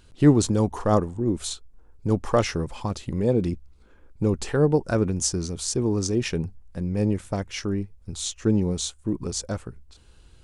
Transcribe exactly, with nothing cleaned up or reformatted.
Here was no crowd of roofs, no pressure of hot humanity, no terrible evidences of civilization and manufactory and strenuous, fruitless effort.